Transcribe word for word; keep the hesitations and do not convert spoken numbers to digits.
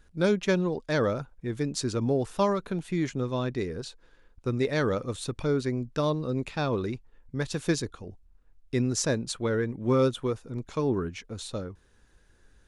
No general error evinces a more thorough confusion of ideas than the error of supposing Donne and Cowley metaphysical, in the sense wherein Wordsworth and Coleridge are so.